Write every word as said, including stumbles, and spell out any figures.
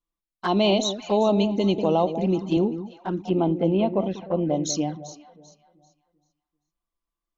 A més, fou amic de Nicolau Primitiu, amb qui mantenia correspondència.